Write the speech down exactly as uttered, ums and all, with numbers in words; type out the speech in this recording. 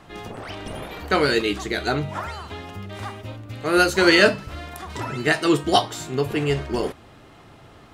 Don't really need to get them. Well, let's go here and get those blocks. Nothing in... Well...